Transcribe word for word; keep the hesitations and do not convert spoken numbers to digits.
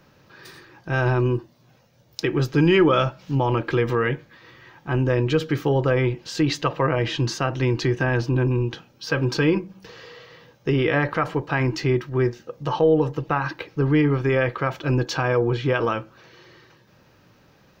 Um, it was the newer Monarch livery, and then just before they ceased operation, sadly, in two thousand seventeen, the aircraft were painted with the whole of the back, the rear of the aircraft, and the tail was yellow.